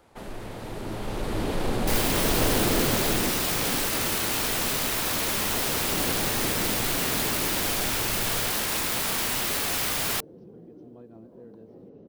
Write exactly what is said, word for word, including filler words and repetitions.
Get some light on it. There it is.